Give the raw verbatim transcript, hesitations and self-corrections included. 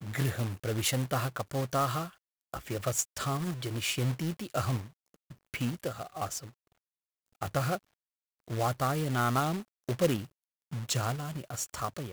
गृहं प्रविशन्तः कपोताः अव्यवस्थां जनयिष्यन्तीति अहं भीतः आसम्, अतः वातायनानाम् उपरि जालानि अस्थापय।